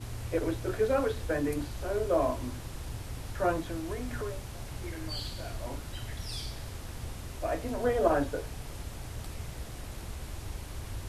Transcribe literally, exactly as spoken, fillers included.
It was because I was spending so long trying to recreate that feeling myself, but I didn't realise that